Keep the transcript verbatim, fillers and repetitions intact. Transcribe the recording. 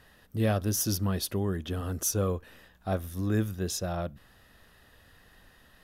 Yeah, this is my story, John. So I've lived this out.